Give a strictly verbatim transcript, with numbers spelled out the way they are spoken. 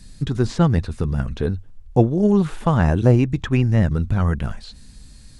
To the summit of the mountain, a wall of fire lay between them and paradise.